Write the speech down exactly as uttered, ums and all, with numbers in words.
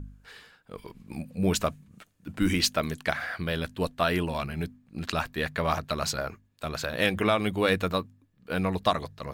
muista pyhistä, mitkä meille tuottaa iloa, niin nyt, nyt lähti ehkä vähän tällaiseen, tällaiseen. En kyllä niin kuin, ei tätä, en ollut tarkoittanut,